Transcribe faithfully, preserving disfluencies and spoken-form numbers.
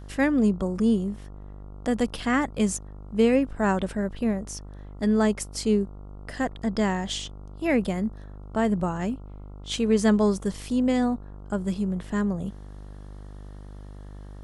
firmly believe that the cat is very proud of her appearance and likes to cut a dash. Here again, by the by, she resembles the female of the human family.